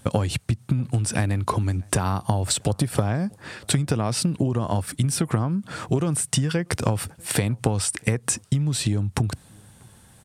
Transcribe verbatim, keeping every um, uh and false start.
euch bitten, uns einen Kommentar auf Spotify zu hinterlassen oder auf Instagram oder uns direkt auf fanpost at imuseum punkt de